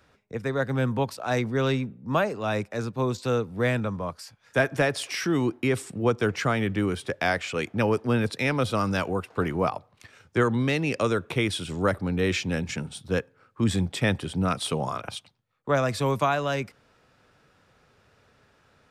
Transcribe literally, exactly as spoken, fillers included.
if they recommend books I really might like as opposed to random books. That That's true if what they're trying to do is to actually, no, when it's Amazon, that works pretty well. There are many other cases of recommendation engines that whose intent is not so honest. Right, like so if I like